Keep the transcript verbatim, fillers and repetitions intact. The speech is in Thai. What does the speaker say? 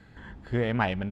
คือไอ้ใหม่มัน